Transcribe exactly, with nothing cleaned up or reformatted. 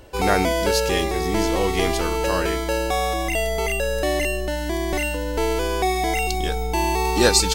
Not in this game, because these old games are retarded. Yeah. Yes,